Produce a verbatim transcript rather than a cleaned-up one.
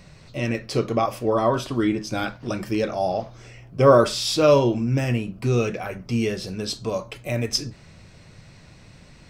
and it took about four hours to read. It's not lengthy at all. There are so many good ideas in this book, and it's